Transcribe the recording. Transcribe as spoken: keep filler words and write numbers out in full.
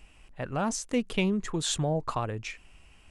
At last they came to a small cottage.